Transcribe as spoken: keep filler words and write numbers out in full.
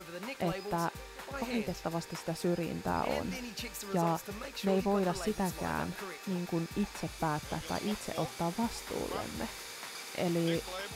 että valitettavasti sitä syrjintää on. Ja me ei voida sitäkään niin kuin itse päättää tai itse ottaa vastuullemme. Eli